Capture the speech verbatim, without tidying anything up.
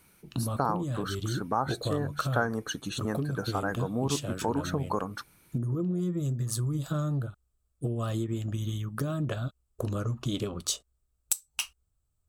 Stał tuż przy baszcie, szczelnie przyciśnięty do szarego muru i poruszał gorączką. Niwe mwebembezi w'ihanga owayebembereye Uganda kumara ubwire buke.